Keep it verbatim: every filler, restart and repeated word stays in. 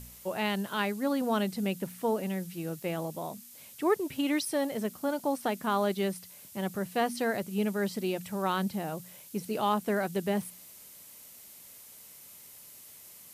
and I really wanted to make the full interview available. Jordan Peterson is a clinical psychologist and a professor at the University of Toronto. He's the author of the best